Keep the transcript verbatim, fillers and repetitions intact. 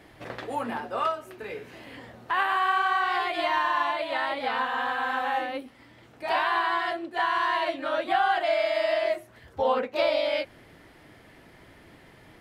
Una, dos, tres. Ay, ay, ay, ay. Canta y no llores, porque